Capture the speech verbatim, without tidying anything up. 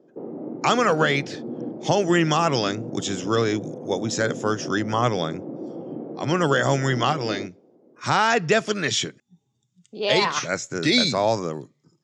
I'm going to rate home remodeling, which is really what we said at first, remodeling. I'm going to rate home remodeling high definition. Yeah. H. That's the. D. That's all the.